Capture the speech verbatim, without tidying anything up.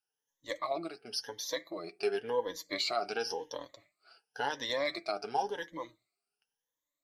Ja algoritms, kam sekoji, tevi ir novedis pie šāda rezultāta, kāda jēga tādam algoritmam?